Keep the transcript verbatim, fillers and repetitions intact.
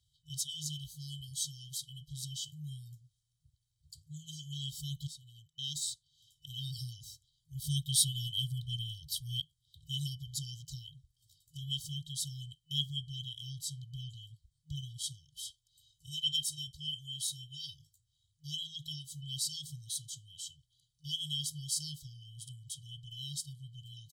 it's easy to find ourselves in a position where we're not really focusing on us and our health. We're focusing on everybody else, right? That happens all the time. Then we focus on everybody else in the building but ourselves. And then you get to that point where you say, wow, I didn't look out for myself in this situation. I didn't ask myself how I was doing today, but I asked everybody else